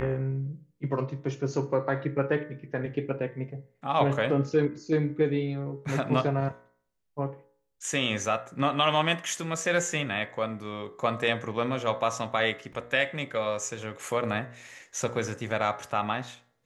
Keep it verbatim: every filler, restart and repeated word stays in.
Um, e pronto, e depois passou para, para a equipa técnica e está na equipa técnica. Ah, mas, ok. Portanto, sei, sei um bocadinho como é que funciona o hockey. Sim, exato. No- normalmente costuma ser assim, né? Quando, quando têm problemas, ou passam para a equipa técnica, ou seja o que for, né? Se a coisa estiver a apertar mais.